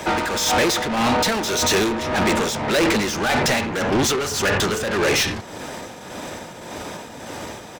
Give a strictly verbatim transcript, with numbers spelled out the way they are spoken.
because Space Command tells us to, and because Blake and his ragtag rebels are a threat to the Federation.